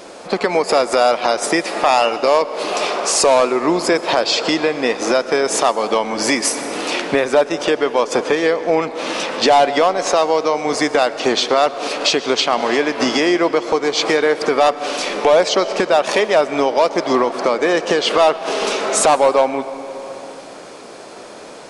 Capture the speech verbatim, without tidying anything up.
تو که مستحضر هستید فردا سال روز تشکیل نهضت سوادآموزی است. نهضتی که به واسطه اون جریان سوادآموزی در کشور شکل و شمایل دیگه ای رو به خودش گرفت و باعث شد که در خیلی از نقاط دورافتاده کشور سوادآموزی